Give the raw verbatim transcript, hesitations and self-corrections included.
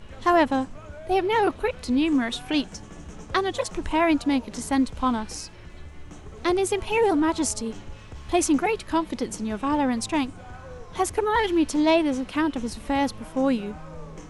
However, they have now equipped a numerous fleet, and are just preparing to make a descent upon us. And His Imperial Majesty, placing great confidence in your valour and strength, has commanded me to lay this account of his affairs before you,